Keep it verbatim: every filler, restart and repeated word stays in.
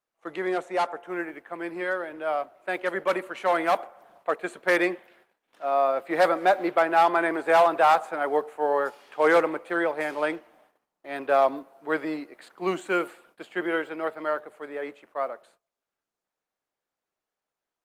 for giving us the opportunity to come in here, and uh, thank everybody for showing up, participating. Uh, if you haven't met me by now, my name is Alan Dotz, and I work for Toyota Material Handling, and um, we're the exclusive distributors in North America for the Aichi products.